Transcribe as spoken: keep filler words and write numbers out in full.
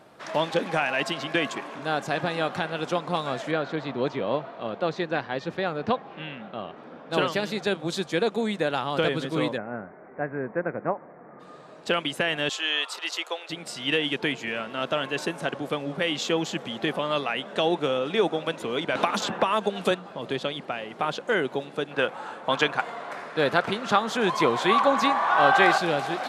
黄承凯来进行对决。那裁判要看他的状况啊，需要休息多久？呃，到现在还是非常的痛。嗯，呃，那我相信这不是绝对故意的啦，哈，这不是故意的，嗯，但是真的很痛。这场比赛呢是七十七公斤级的一个对决啊，那当然在身材的部分，吴佩修是比对方要来高个六公分左右，一百八十八公分哦，对上一百八十二公分的黄承凯。对他平常是九十一公斤，呃，这一次呢是